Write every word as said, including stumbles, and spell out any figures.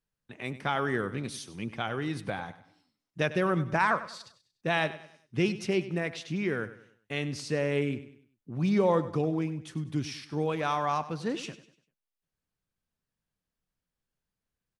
and Kyrie Irving, assuming Kyrie is back, that they're embarrassed, that they take next year and say, we are going to destroy our opposition.